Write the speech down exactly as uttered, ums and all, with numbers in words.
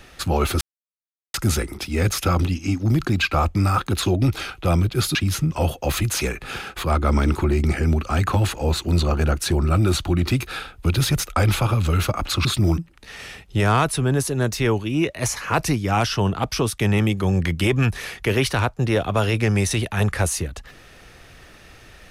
Wolfes gesenkt. Jetzt haben die E U-Mitgliedstaaten nachgezogen. Damit ist das Schießen auch offiziell. Frage an meinen Kollegen Helmut Eickhoff aus unserer Redaktion Landespolitik. Wird es jetzt einfacher, Wölfe abzuschießen nun? Ja, zumindest in der Theorie. Es hatte ja schon Abschussgenehmigungen gegeben. Gerichte hatten die aber regelmäßig einkassiert.